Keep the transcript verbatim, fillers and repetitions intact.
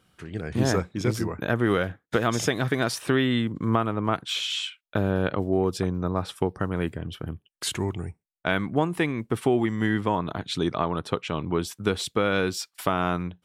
You know, he's yeah, uh, he's, he's everywhere. Everywhere. But I mean, I think I think that's three man of the match uh, awards in the last four Premier League games for him. Extraordinary. Um, one thing before we move on, actually, that I want to touch on was the Spurs fan